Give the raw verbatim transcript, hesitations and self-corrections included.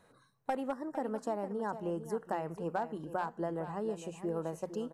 परिवहन कर्मचाऱ्यांनी आपली एकजूट कायम ठेवावी व आपला लढा यशस्वी होण्यासाठी